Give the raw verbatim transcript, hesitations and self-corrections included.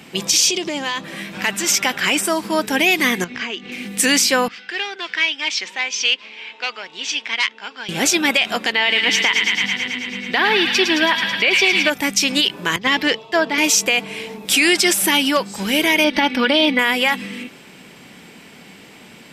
道しるべは葛飾海藻法トレーナーの会、通称フクロウの会が主催し、ごごにじからごごよじまで行われました。だいいち部はレジェンドたちに学ぶと題して、きゅうじゅっさいを超えられたトレーナーや